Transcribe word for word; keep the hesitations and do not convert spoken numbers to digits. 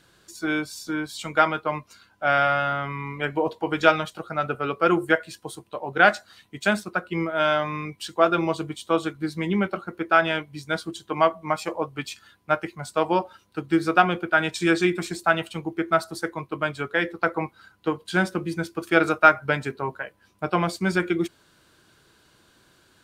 ściągamy tą jakby odpowiedzialność trochę na deweloperów, w jaki sposób to ograć i często takim przykładem może być to, że gdy zmienimy trochę pytanie biznesu, czy to ma, ma się odbyć natychmiastowo, to gdy zadamy pytanie, czy jeżeli to się stanie w ciągu piętnastu sekund, to będzie ok, to taką, to często biznes potwierdza, tak, będzie to ok. Natomiast my z jakiegoś